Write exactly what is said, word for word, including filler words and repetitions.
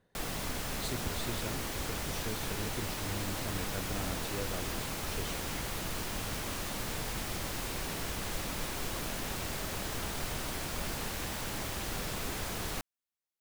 Si precisa, aquest procés seria consumint més de la meitat de l'energia d'altres processos.